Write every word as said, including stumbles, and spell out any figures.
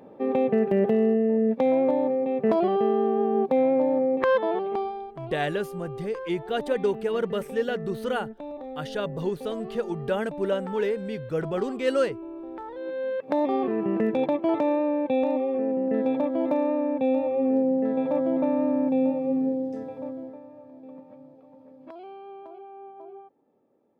डॅलसमध्ये एकाच्या डोक्यावर बसलेला दुसरा अशा बहुसंख्य उड्डाणपुलांमुळे मी गडबडून गेलोय.